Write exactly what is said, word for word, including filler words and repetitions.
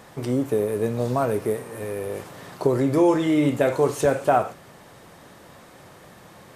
ed è normale che eh, corridori da corse a tappa